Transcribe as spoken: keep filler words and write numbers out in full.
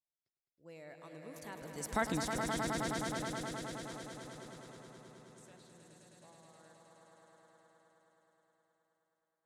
Where on the rooftop of this parking structure.